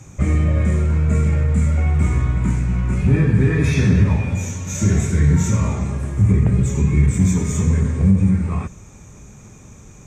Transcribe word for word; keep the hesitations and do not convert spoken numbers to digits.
Bebê Chanel, sexta edição. Venha descobrir se seu sonho é bom de verdade.